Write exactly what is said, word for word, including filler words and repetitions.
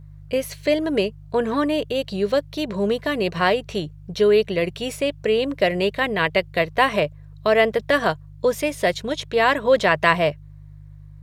इस फिल्म में उन्होंने एक युवक की भूमिका निभाई थी जो एक लड़की से प्रेम करने का नाटक करता है और अंततः उसे सचमुच प्यार हो जाता है।